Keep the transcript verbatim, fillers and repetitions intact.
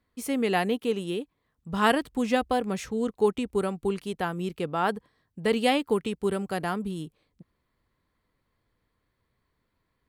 سے ملانے کے لیے بھارت پوژا پر مشہور کوٹی پورم پل کی تعمیر کے بعد دریائے کوٹی پورم کا نام بھی